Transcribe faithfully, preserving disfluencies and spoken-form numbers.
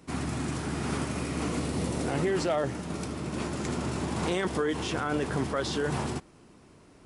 Now here's our amperage on the compressor.